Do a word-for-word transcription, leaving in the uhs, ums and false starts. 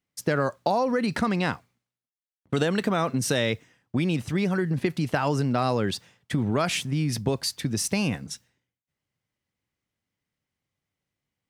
that are already coming out, for them to come out and say, we need three hundred fifty thousand dollars to rush these books to the stands.